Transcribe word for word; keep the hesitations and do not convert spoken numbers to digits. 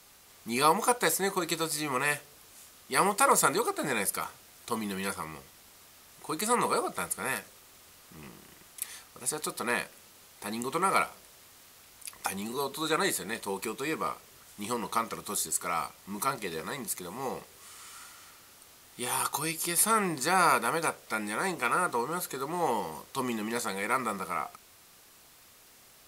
荷が重かったですね、小池都知事もね。山本太郎さんでよかったんじゃないですか、都民の皆さんも。小池さんの方が良かったんですかね。うん、私はちょっとね、他人事ながら、他人事じゃないですよね、東京といえば日本の冠たる都市ですから無関係ではないんですけども、いやー、小池さんじゃダメだったんじゃないかなと思いますけども、都民の皆さんが選んだんだから。